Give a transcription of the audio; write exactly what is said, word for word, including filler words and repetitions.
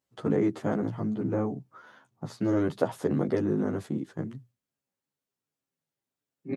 ولقيت فعلًا الحمد لله، وحاسس إن أنا مرتاح في المجال اللي أنا فيه، فاهمني؟